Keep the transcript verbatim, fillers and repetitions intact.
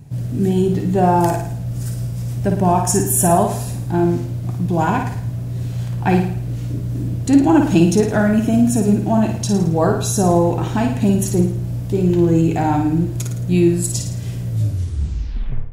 made the the box itself um, black. I didn't want to paint it or anything, so I didn't want it to warp, so I painstakingly um, used